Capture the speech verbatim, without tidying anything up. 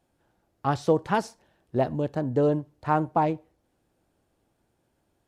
อาโซทัสและเมื่อท่านเดินทางไป